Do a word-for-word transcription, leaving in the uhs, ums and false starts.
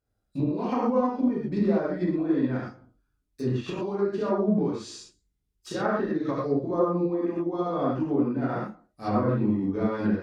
mu mwaka gwa nkumi bbiri abiri mu ena ekitongole kya Wubos kyategeka okubala omuwendo gw'abantu bonna abali mu Uganda.